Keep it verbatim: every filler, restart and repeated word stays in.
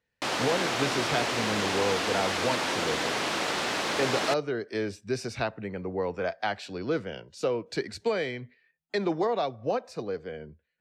One is this is happening in the world that I want to live in. And the other is this is happening in the world that I actually live in. So to explain, in the world I want to live in,